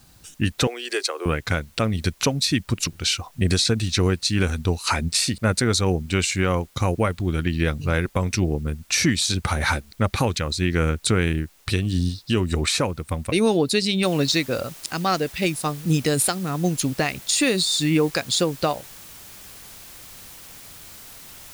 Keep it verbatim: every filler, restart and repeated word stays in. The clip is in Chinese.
以中医的角度来看，当你的中气不足的时候，你的身体就会积了很多寒气，那这个时候我们就需要靠外部的力量来帮助我们祛湿排寒。那泡脚是一个最便宜又有效的方法。因为我最近用了这个阿嬷的配方，你的桑拿木竹袋，确实有感受到